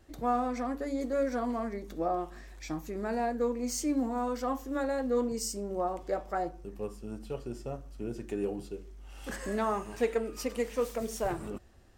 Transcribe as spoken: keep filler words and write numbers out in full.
Trois, j'en cueillis deux, j'en mangeais trois. J'en fus malade au lit six mois, j'en fus malade au lit six mois. Puis après. C'est pas, vous êtes sûr, c'est ça? Parce que là, c'est qu'elle est roussée. Non, c'est, comme, c'est quelque chose comme ça.